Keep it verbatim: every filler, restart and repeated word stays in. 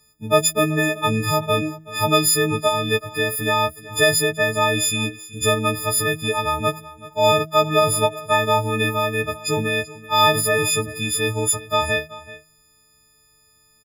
بچپن میں اندھا پن حمل سے متعلق کیفیات جیسے پیدائشی جرمن خسرے کی علامت اور قبل از وقت پیدا ہونے والے بچوں میں عارضۂ شبکی سے ہو سکتا ہے۔